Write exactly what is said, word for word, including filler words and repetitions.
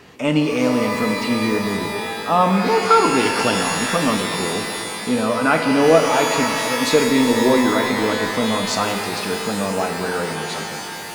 any alien from a T V or movie. Um, well, probably a Klingon. Klingons are cool. You know, and I, you know what, I could, instead of being a warrior, I could be like a Klingon scientist or a Klingon librarian or something.